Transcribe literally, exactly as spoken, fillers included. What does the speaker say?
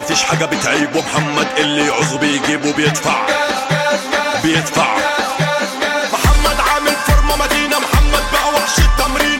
مفيش حاجة بتعيب ومحمد اللي يعوزه بيجيبه بيدفع بيدفع محمد عامل فورمة مدينة محمد بقى وحش التمرين